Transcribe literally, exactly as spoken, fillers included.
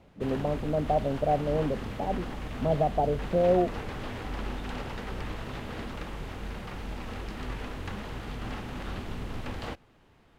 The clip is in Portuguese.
No banco não estava entrando em um deputado, mas apareceu